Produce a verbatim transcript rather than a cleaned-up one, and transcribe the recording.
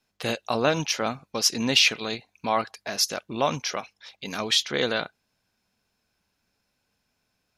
The Elantra was initially marked as the Lontra in Australia.